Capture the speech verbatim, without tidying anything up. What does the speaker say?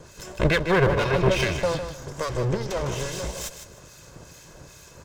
and get rid of the little shoes.